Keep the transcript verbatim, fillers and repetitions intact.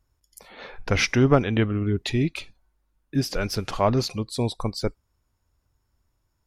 Das Stöbern in der Bibliothek ist ein zentrales Nutzungskonzept.